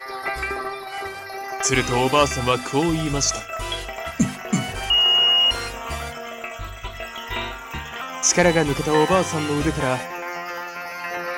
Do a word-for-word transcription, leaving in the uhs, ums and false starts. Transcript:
するとおばあさんはこう言いました。力が抜けたおばあさんの腕から